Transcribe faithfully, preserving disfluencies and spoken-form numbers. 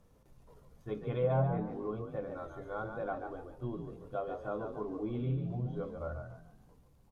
Se crea el Buró Internacional de la Juventud, encabezado por Willy Munzenberg.